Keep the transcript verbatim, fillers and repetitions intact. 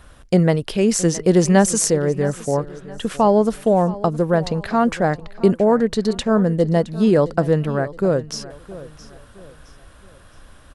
In many cases, it is necessary, therefore, to follow the form of the renting contract in order to determine the net yield of indirect goods.